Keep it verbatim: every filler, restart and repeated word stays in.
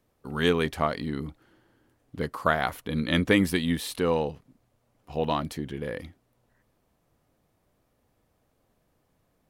really taught you the craft and, and things that you still hold on to today?